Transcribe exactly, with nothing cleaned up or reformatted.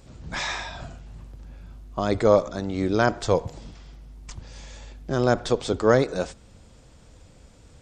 I got a new laptop. Now, laptops are great. They're